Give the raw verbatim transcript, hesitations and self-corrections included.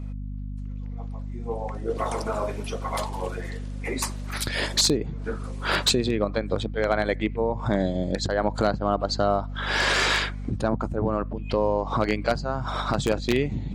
Y otra jornada de mucho trabajo de Case. Sí, sí, sí, contento. Siempre que gane el equipo, eh, sabíamos que la semana pasada teníamos que hacer bueno el punto aquí en casa, ha sido así